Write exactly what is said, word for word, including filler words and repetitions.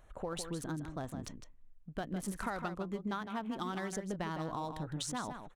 course was unpleasant. But Missus Carbuncle did not have the honors of the battle all to herself.